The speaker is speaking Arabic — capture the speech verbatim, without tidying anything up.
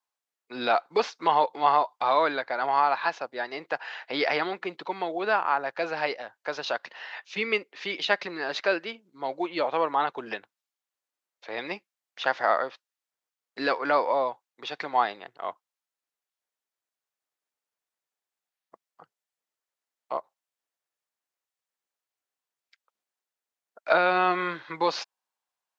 لأ، بُص ما هو ما هو هاقول لك أنا، ما هو على حسب، يعني أنت هي هي ممكن تكون موجودة على كذا هيئة، كذا شكل، في من في شكل من الأشكال دي موجود يعتبر معانا كلّنا، فاهمني؟ مش عارف عرفت لو لو آه، بشكل معيّن يعني، آه، آه. آمم، بُص